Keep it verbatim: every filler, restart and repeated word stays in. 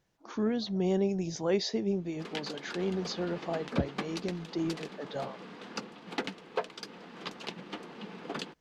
Crews manning these life-saving vehicles are trained and certified by Magen David Adom.